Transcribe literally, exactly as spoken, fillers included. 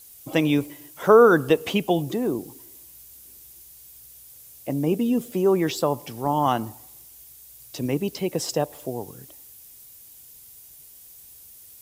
something you've heard that people do. And maybe you feel yourself drawn to maybe take a step forward.